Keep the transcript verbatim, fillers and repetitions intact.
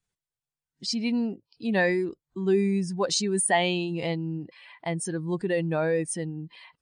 she didn't, you know, lose what she was saying and and sort of look at her notes and